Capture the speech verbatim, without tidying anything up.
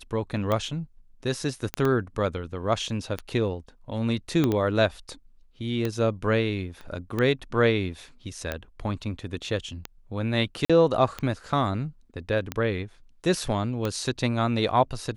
spoke in Russian. "This is the third brother the Russians have killed. Only two are left. He is a brave, a great brave," he said, pointing to the Chechen. When they killed Ahmed Khan, the dead brave, this one was sitting on the opposite